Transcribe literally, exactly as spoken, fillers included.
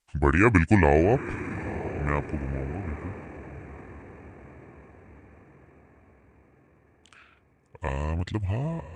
बढ़िया, बिल्कुल आओ आप, मैं आपको घुमाऊंगा बिल्कुल। आ, मतलब हाँ